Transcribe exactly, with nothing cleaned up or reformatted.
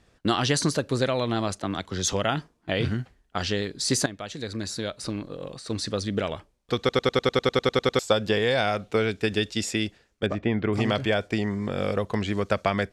No a že ja som sa tak pozerala na vás tam akože zhora, hej, uh-huh. a že ste sa im páčili, tak sme si, som, som si vás vybrala. Toto to, to, to, to, to, to, to, to sa deje a to, že tie deti si medzi tým druhým a piatým rokom života pamätajú